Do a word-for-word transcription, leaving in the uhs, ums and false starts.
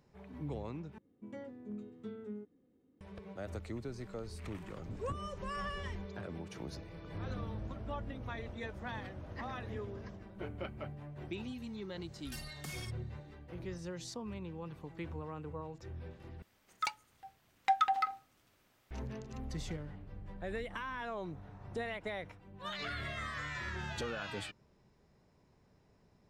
Gond? Mert aki utazik, az tudjon elbúcsúzni. Hello, good morning, my dear friend. How are you? Believe in humanity. Because there's so many wonderful people around the world to share. Ez egy álom, gyerekek! Csodálatos.